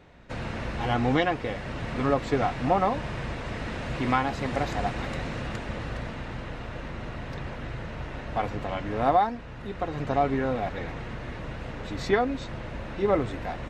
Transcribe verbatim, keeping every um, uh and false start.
En el moment en què dono l'opció de mono, qui mana sempre serà aquest. Presentarà el vídeo de davant i presentarà el vídeo de darrere. Posicions i velocitat.